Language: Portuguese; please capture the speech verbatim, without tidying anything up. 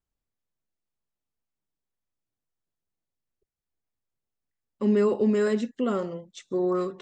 O meu, o meu é de plano. Tipo, eu,